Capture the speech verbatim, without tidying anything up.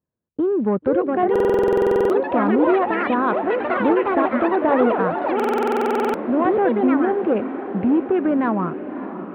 ᱤᱧ ᱵᱚᱛᱚᱨᱚᱜ ᱠᱟᱱᱟ ᱠᱟᱹᱢᱤ ᱨᱮᱭᱟᱜ ᱪᱟᱯ ᱵᱟᱹᱧ ᱥᱟᱵ ᱫᱚᱦᱚ ᱫᱟᱲᱮᱭᱟᱜᱼᱟ᱾ ᱱᱚᱣᱟ ᱫᱚ ᱫᱤᱱᱟᱹᱢ ᱜᱮ ᱰᱷᱤᱯᱮ ᱵᱮᱱᱟᱣᱟ᱾